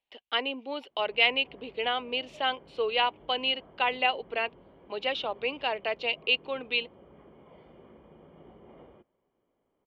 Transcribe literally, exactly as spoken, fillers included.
आनी Mooz organic भिकणा मिरसांग soya paneer काडल्या उपरांत म्हज्या शॉपिंग कार्टाचें एकूण बिल